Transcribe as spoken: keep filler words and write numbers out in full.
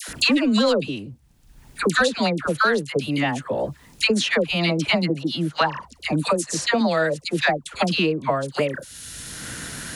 Even Willoughby, who personally prefers the D natural, thinks Chopin intended the E flat and quotes a similar effect twenty-eight bars later.